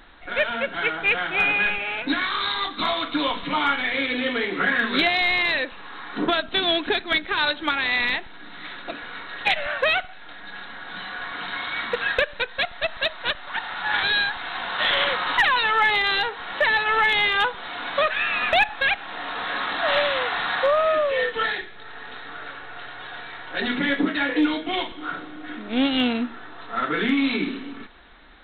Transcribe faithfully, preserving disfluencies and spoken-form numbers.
Now go to a Florida A and M environment. Yes, Bethune-Cookman College, might I add. Turn around, turn around. And you can't put that in no book. Mm-mm. I believe.